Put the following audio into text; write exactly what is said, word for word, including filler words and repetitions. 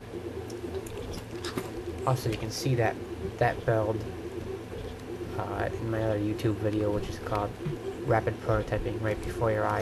Also, you can see that that build uh, in my other YouTube video, which is called Rapid Prototyping, right before your eyes.